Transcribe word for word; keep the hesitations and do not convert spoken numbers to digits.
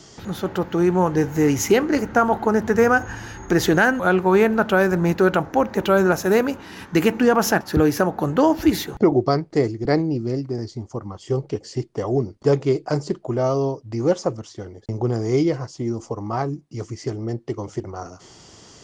Nosotros tuvimos desde diciembre que estamos con este tema, presionando al gobierno a través del Ministerio de Transporte, a través de la Seremi, de que esto iba a pasar. Se lo avisamos con dos oficios. Preocupante el gran nivel de desinformación que existe aún, ya que han circulado diversas versiones. Ninguna de ellas ha sido formal y oficialmente confirmada.